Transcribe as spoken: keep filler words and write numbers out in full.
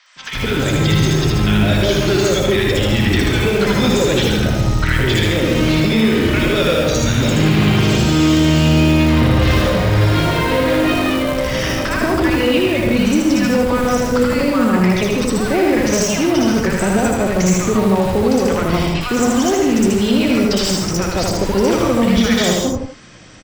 И возможно ли изменение полуострова между